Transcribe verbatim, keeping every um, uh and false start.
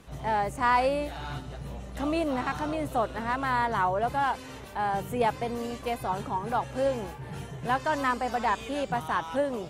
ใช้ขมิ้นนะคะขมิ้นสดนะคะมาเหลาแล้วก็เสียบเป็นเกสรของดอกผึ้งแล้วก็นำไปประดับที่ปราสาทผึ้ง